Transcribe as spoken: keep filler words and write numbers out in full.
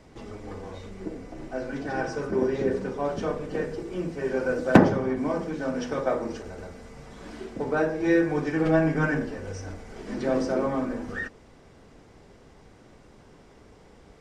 از اونی که هر سال دوره افتخار چاپ میکرد که این تعداد از بچه‌های ما توی دانشگاه قبول شدن. خب بعد دیگه مدیره به من نگاه نمیکرد اصلا. جواب سلام هم نمیداد.